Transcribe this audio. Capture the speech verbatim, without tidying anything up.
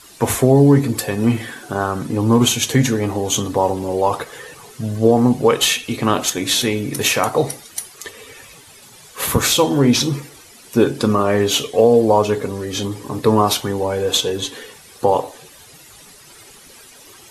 Before we continue, um, you'll notice there's two drain holes in the bottom of the lock, one of which you can actually see the shackle. For some reason that denies all logic and reason, and don't ask me why this is, but